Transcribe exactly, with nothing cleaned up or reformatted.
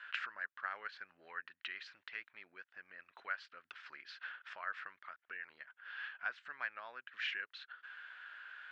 For my prowess in war did Jason take me with him in quest of the fleece, far from Pathvernia. As for my knowledge of ships,